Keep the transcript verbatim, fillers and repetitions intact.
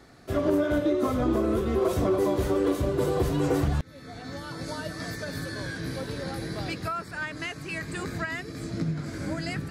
Because I met here two friends who lived